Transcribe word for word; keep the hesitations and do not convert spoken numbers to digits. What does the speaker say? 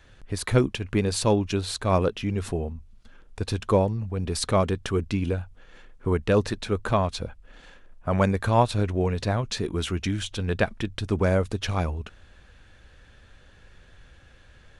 His coat had been a soldier's scarlet uniform that had gone, when discarded, to a dealer, who had dealt it to a carter, and when the carter had worn it out, it was reduced and adapted to the wear of the child.